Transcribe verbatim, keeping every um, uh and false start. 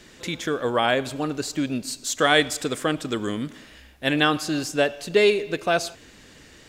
Teacher arrives, one of the students strides to the front of the room and announces that today the class